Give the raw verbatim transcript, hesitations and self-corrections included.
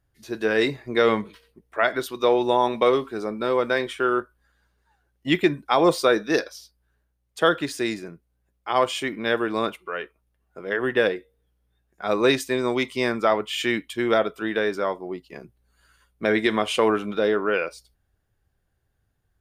today and go and practice with the old longbow, because I know I dang sure you can. I will say this: turkey season, I was shooting every lunch break of every day. At least in the weekends, I would shoot two out of three days out of the weekend. Maybe give my shoulders a day of rest.